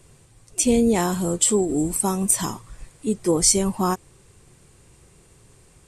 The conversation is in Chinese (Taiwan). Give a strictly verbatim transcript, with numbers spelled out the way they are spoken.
天涯何处无芳草，一朵鲜花